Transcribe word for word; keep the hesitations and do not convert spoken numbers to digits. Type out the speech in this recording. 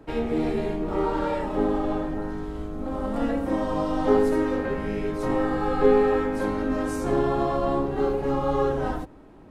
In my heart, my thoughts will return to the sound of your laughter.